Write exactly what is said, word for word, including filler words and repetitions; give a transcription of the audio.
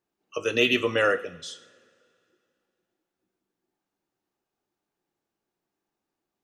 of the Native Americans.